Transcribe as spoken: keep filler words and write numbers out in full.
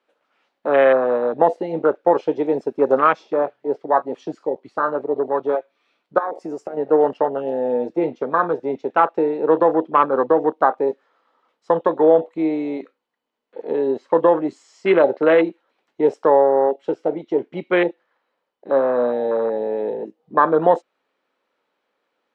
Mocny imbret Porsche dziewięćset jedenaście, jest ładnie wszystko opisane w rodowodzie. Do aukcji zostanie dołączone zdjęcie mamy, zdjęcie taty, rodowód mamy, rodowód taty. Są to gołąbki z hodowli Sealer Clay, jest to przedstawiciel Pipy. Mamy moc